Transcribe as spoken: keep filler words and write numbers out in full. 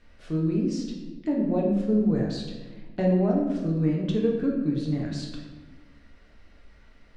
flew east, and one flew west, and one flew into the cuckoo's nest.